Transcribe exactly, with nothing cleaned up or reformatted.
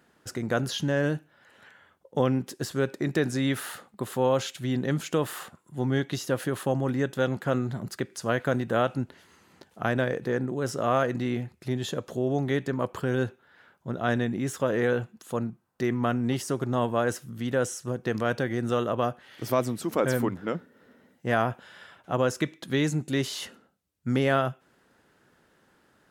Es ging ganz schnell und es wird intensiv geforscht, wie ein Impfstoff womöglich dafür formuliert werden kann. Und es gibt zwei Kandidaten, einer, der in den U S A in die klinische Erprobung geht im April und einer in Israel, von dem man nicht so genau weiß, wie das dem weitergehen soll. Aber das war so ein Zufallsfund, ähm, ne? Ja, aber es gibt wesentlich mehr